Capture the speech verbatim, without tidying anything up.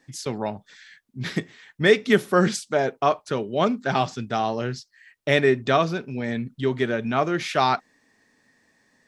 It's so wrong. Make your first bet up to one thousand dollars and it doesn't win. You'll get another shot